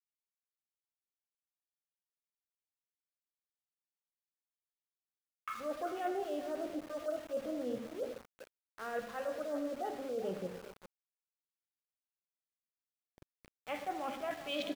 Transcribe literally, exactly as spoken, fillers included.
Broccoli আমি এইভাবে টুকরো করে কেটে নিয়েছি আর ভালো করে আমি এটা ধুয়ে রেখেছি। একটা মশলার পেস্ট